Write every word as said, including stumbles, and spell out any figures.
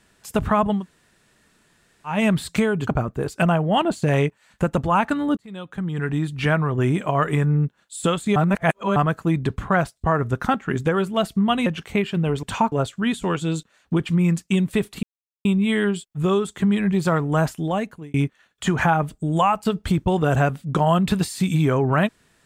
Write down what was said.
That's the problem. I am scared about this. And I want to say that the Black and the Latino communities generally are in socioeconomically depressed part of the countries. There is less money, education, there is talk, less resources, which means in fifteen years, those communities are less likely to have lots of people that have gone to the C E O rank